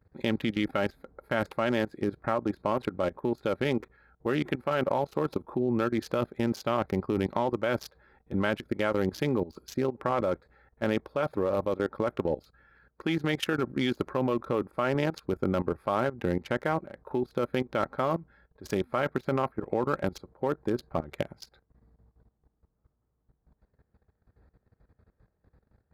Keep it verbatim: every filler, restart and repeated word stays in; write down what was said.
M T G Fast Finance is proudly sponsored by Cool Stuff Incorporated, where you can find all sorts of cool, nerdy stuff in stock, including all the best in Magic the Gathering singles, sealed product, and a plethora of other collectibles. Please make sure to use the promo code FINANCE with the number five during checkout at cool stuff inc dot com to save five percent off your order and support this podcast.